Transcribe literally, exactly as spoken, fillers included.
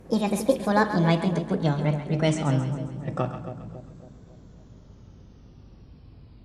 If you have to speak follow-up in writing to put your re request on record.